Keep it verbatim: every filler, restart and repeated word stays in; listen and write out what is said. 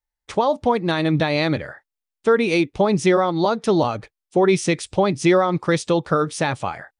twelve point nine millimeters diameter, thirty-eight point zero millimeters lug to lug, forty-six point zero millimeters crystal curved sapphire.